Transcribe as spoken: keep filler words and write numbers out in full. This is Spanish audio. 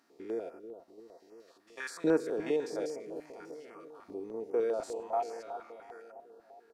Es una experiencia significativa de un pedazo más